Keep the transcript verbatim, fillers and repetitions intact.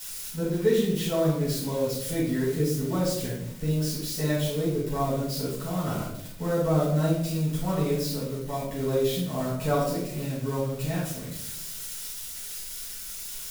The division showing this lowest figure is the western, being substantially the province of Connaught, where about nineteen twentieths of the population are Celtic and Roman Catholic.